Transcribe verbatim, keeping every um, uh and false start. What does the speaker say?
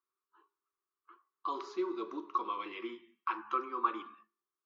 El seu debut com a ballarí Antonio Marín.